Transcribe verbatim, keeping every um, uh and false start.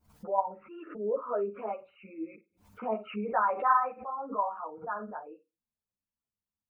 黃師傅去赤柱，赤柱大街幫個後生仔。